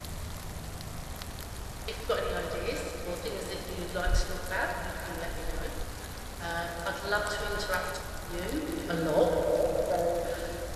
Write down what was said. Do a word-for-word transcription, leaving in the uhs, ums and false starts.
If you've got any ideas or things that you'd like to talk about, you can let me know. Uh, I'd love to interact with you a lot.